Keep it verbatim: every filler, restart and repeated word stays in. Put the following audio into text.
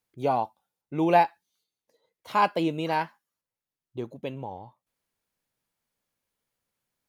หยอกรู้แล้วถ้าธีมนี้นะเดี๋ยวกูเป็นหมอ